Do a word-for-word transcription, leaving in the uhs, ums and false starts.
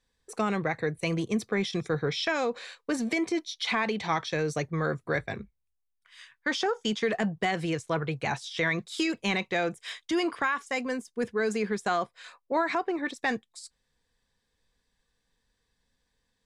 has gone on record saying the inspiration for her show was vintage chatty talk shows like Merv Griffin. Her show featured a bevy of celebrity guests sharing cute anecdotes, doing craft segments with Rosie herself, or helping her to spend